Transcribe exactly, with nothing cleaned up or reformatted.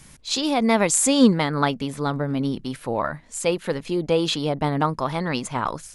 She had never seen men like these lumbermen eat before, save for the few days she had been at Uncle Henry's house.